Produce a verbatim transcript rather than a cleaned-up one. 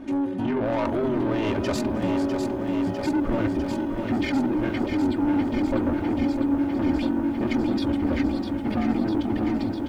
You are only adjusting things, adjusting things, adjusting things, adjusting things, adjusting the natural things, natural things, natural things, natural things, natural resource pressures, natural resource pressures.